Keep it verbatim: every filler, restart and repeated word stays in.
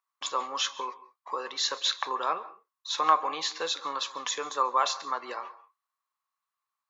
del múscul quadríceps cloral són agonistes en les funcions del vast medial.